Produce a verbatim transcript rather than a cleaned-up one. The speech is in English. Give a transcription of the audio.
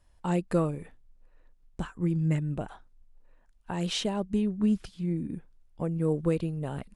I go, but remember, I shall be with you on your wedding night.